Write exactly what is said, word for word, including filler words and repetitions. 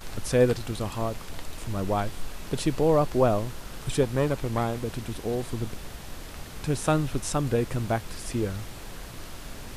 I'd say that it was hard for my wife, but she bore up well, for she had made up her mind that it was all for the b- that her sons would some day come back to see her.